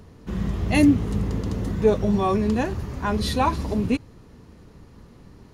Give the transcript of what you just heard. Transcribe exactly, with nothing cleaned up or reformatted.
en de omwonenden aan de slag om dit